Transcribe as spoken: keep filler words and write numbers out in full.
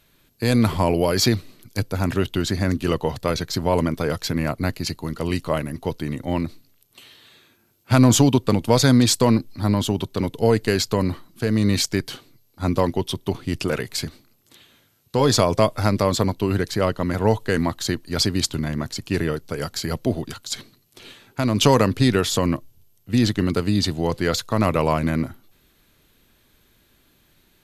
En haluaisi, että hän ryhtyisi henkilökohtaiseksi valmentajakseni ja näkisi, kuinka likainen kotini on. Hän on suututtanut vasemmiston, hän on suututtanut oikeiston, feministit, häntä on kutsuttu Hitleriksi. Toisaalta häntä on sanottu yhdeksi aikamme rohkeimmaksi ja sivistyneimmäksi kirjoittajaksi ja puhujaksi. Hän on Jordan Peterson, viisikymmentäviisivuotias kanadalainen